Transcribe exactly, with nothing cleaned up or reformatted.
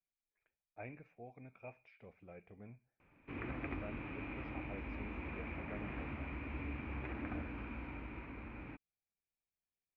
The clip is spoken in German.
Eingefrorene Kraftstoffleitungen erinnern an elektrische Heizung der Vergangenheit.